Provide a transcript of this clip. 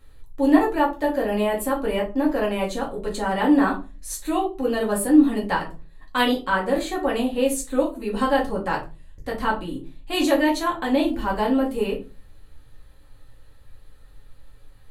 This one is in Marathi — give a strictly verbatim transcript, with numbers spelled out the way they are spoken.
पुनर्प्राप्त करण्याचा प्रयत्न करण्याच्या उपचारांना स्ट्रोक पुनर्वसन म्हणतात आणि आदर्शपणे हे स्ट्रोक विभागात होतात, तथापि हे जगाच्या अनेक भागांमध्ये